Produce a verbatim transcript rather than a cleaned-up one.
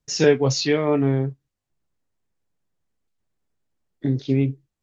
Esas ecuaciones, en química.